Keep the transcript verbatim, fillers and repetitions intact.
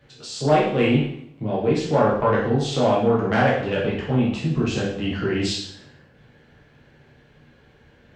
slightly, while wastewater particles saw a more dramatic dip, a twenty-two percent decrease.